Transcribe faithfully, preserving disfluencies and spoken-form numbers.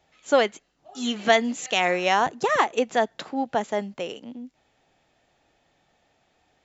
So it's even scarier. Yeah, it's a two person thing.